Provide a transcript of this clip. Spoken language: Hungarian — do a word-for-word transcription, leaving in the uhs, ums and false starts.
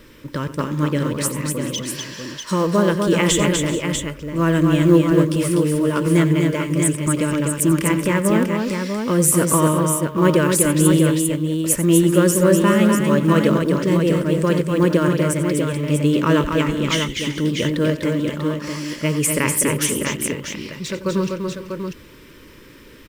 tartva Magyarországon is. Ha valaki esetleg, esetleg valamilyen okból kifolyólag nem rendelkezik magyar lakcímkártyával, az a magyar személyi, személyi igazolvány, vagy magyar útlevél, vagy magyar vezetői engedély alapján is ki tudja tölteni a regisztrációs évet. És akkor most, most, akkor most